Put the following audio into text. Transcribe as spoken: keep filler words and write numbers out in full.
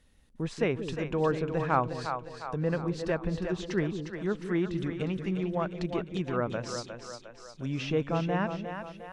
We're safe to the doors of the house. The minute we step into the street, you're free to do anything you want to get either of us. Will you shake on that?